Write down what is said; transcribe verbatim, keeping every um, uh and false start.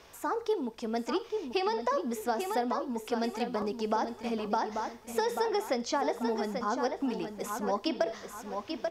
असम के मुख्यमंत्री हेमंता बिस्वा शर्मा मुख्यमंत्री बनने के बाद पहली बार सरसंघ संचालक मोहन भागवत मिले। इस मौके पर इस मौके पर